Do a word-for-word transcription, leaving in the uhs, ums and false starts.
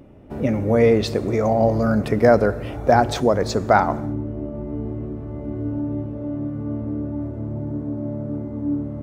in ways that we all learn together. That's what it's about.